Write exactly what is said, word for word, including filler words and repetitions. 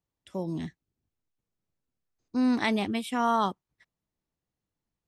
ธงอะอืมอันเนี้ยไม่ชอบ